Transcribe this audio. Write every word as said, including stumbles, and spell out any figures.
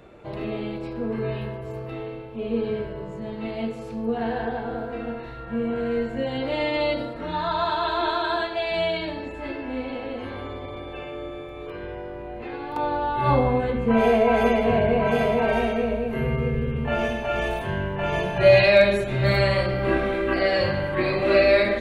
It creeps, isn't it swell? Isn't it fun? Isn't it? Nowadays there's men